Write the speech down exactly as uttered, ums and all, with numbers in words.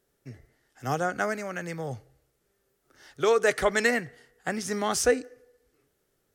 And I don't know anyone anymore. Lord, they're coming in and he's in my seat.